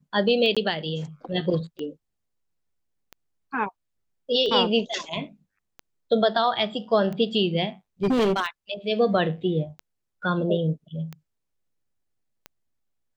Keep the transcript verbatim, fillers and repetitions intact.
अभी मेरी बारी है, मैं पूछती हूँ। हाँ। ये हाँ। इजी सा है। तो बताओ ऐसी कौन सी चीज है जिसे हम्म बांटने से वो बढ़ती है, कम नहीं होती है।